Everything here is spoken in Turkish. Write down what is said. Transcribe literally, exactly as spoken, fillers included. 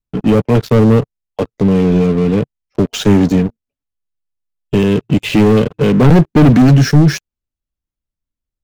Yaprak sarma aklıma geliyor böyle. Çok sevdiğim. E, ikiye, e, ben hep böyle biri düşünmüştüm.